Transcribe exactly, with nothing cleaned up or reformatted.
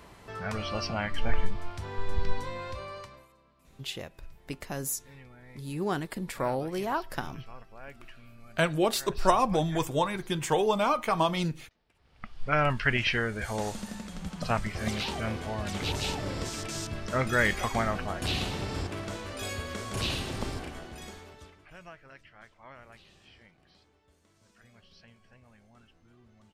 That was less than I expected. Ship, because anyway, you want to control the outcome. And what's the problem with wanting to control an outcome? I mean... But I'm pretty sure the whole stoppy thing is done for. And... Oh great, Pokemon don't fly. I like Electrike, why would I like Shinx? They're pretty much the same thing, only one is blue and one is